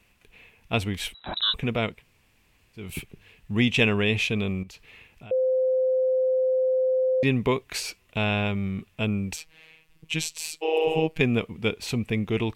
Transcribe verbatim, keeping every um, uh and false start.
as we've spoken about, of regeneration and uh, in books, um, and just hoping that, that something good will